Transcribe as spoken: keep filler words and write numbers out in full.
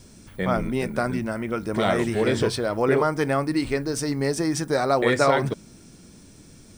En, bueno, bien, en, tan dinámico el tema claro, de la dirigencia. Por eso, o sea, vos pero, le mantenés a un dirigente de seis meses y se te da la vuelta. Exacto. A un...